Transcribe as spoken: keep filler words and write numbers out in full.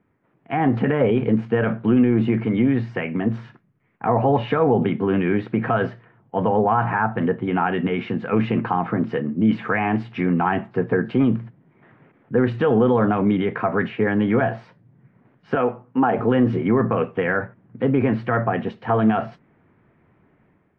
And today, instead of Blue News You Can Use segments, our whole show will be Blue News because although a lot happened at the United Nations Ocean Conference in Nice, France, June ninth to thirteenth, there was still little or no media coverage here in the U S. So, Mike, Lindsay, you were both there. Maybe you can start by just telling us